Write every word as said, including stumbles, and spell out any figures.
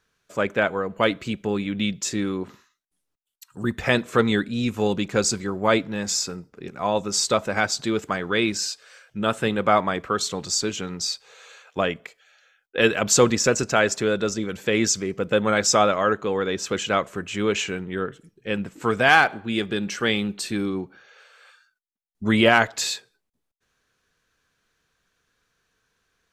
like that, where white people, you need to repent from your evil because of your whiteness, and you know, all this stuff that has to do with my race, nothing about my personal decisions. Like, I'm so desensitized to it, it doesn't even faze me. But then when I saw the article where they switched it out for Jewish, and you're, and for that, we have been trained to react